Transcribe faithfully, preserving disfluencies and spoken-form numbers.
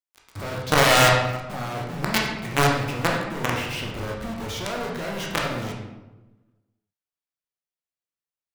But uh, uh, we have a direct relationship with our people. So I would, I describe it as